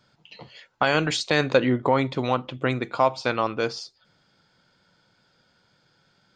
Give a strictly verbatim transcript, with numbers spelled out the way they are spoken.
I understand that you're going to want to bring the cops in on this.